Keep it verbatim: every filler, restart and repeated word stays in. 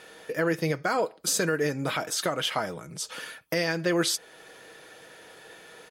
everything about centered in the Scottish Highlands. And they were